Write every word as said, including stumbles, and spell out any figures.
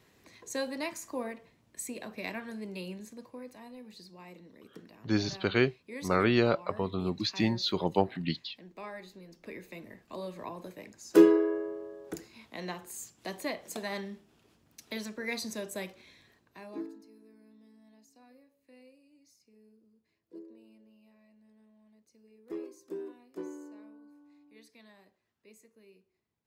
So the next chord, see, okay, I don't know the names of the chords either, which is why I didn't write them down. Désespérée, Maria abandonne Augustine sur un banc public. And bar just means put your finger all over all the things. And that's that's it. So then there's a progression, so it's like, I walked into the room and then I saw your face. You looked me in the eye and then I wanted to erase myself. You're just gonna basically